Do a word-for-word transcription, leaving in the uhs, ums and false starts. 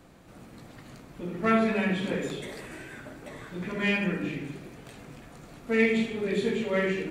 For the President of the United States, the Commander-in-Chief, faced with a situation